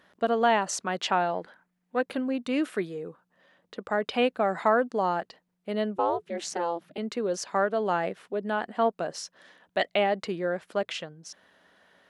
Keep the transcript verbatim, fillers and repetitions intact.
But alas, my child, what can we do for you? To partake our hard lot and involve yourself into as hard a life would not help us, but add to your afflictions.